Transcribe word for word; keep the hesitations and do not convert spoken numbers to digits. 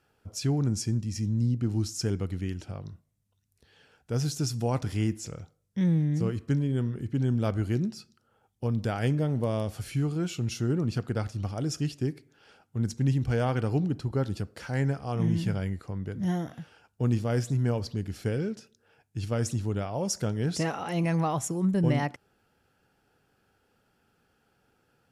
Optionen sind, die sie nie bewusst selber gewählt haben. Das ist das Wort Rätsel. Mhm. So, ich bin in einem, ich bin in einem Labyrinth und der Eingang war verführerisch und schön und ich habe gedacht, ich mache alles richtig. Und jetzt bin ich ein paar Jahre da rumgetuckert und ich habe keine Ahnung, mhm. wie ich hier reingekommen bin. Ja. Und ich weiß nicht mehr, ob es mir gefällt. Ich weiß nicht, wo der Ausgang ist. Der Eingang war auch so unbemerkt. Und